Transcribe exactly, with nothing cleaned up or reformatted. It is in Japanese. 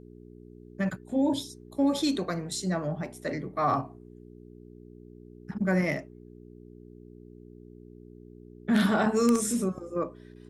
なんかコーヒー、コーヒーとかにもシナモン入ってたりとか、なんかね、あ、そうそうそうそう。